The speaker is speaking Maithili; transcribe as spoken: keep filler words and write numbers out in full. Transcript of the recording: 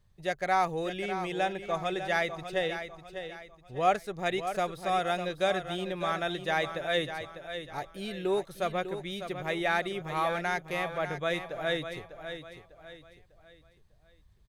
जकरा होली मिलन कहल जाइत छै, वर्ष भरिक सबसँ रङ्गगर दिन मानल जाइत अछि आ ई लोकसभक बीच भैयारी भावनाकेँ बढ़बैत अछि।